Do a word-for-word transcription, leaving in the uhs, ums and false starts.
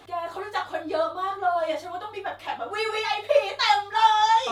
แกเขารู้จักคนเยอะมากเลยอะฉันว่าต้องมีแบบแขกแบบ วี วี ไอ พี เต็มเลย